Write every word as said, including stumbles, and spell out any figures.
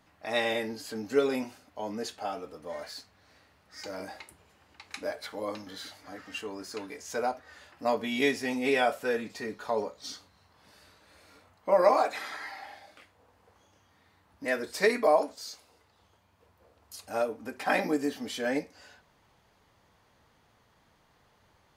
and some drilling on this part of the vise. So that's why I'm just making sure this all gets set up, and I'll be using E R thirty-two collets. Alright, now the T-bolts uh, that came with this machine